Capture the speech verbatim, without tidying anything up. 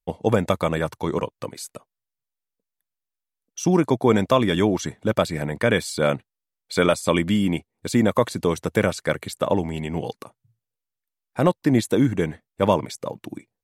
oven takana jatkoi odottamista. Suurikokoinen taljajousi lepäsi hänen kädessään, selässä oli viini ja siinä kaksitoista teräskärkistä alumiininuolta. Hän otti niistä yhden ja valmistautui.